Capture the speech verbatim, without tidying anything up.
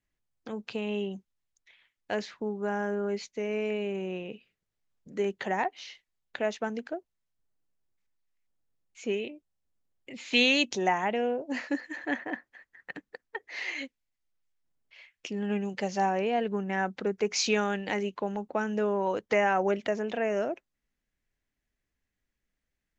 Ok. ¿Has jugado este de Crash? ¿Crash Bandicoot? Sí. Sí, claro. Que uno nunca sabe, alguna protección, así como cuando te da vueltas alrededor.